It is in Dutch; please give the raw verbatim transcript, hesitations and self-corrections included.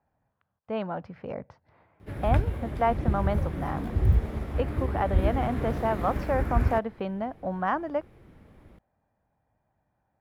demotiveert. En het blijft een momentopname. Ik vroeg Adrienne en Tessa wat ze ervan zouden vinden om maandelijks